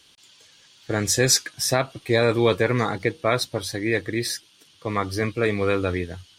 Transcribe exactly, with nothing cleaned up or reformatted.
Francesc sap que ha de dur a terme aquest pas per seguir a Crist com a exemple i model de vida.